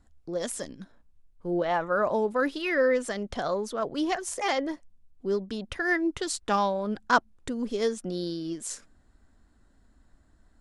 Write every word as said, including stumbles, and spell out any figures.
Listen, whoever overhears and tells what we have said will be turned to stone up to his knees."